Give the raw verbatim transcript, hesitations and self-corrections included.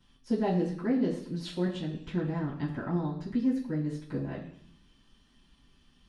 so that his greatest misfortune turned out, after all, to be his greatest good.